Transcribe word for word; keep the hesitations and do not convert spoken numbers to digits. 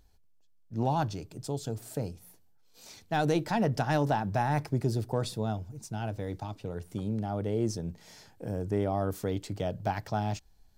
logic, it's also faith. Now, they kind of dial that back because, of course, well, it's not a very popular theme nowadays, and uh, they are afraid to get backlash.